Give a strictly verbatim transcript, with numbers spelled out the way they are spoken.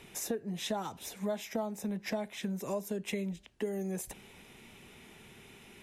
Certain shops, restaurants, and attractions also changed during this time.